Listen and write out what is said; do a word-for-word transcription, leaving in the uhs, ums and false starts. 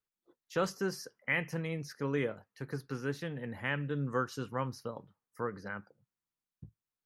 Justice Antonin Scalia took his position in "Hamdan versus Rumsfeld", for example.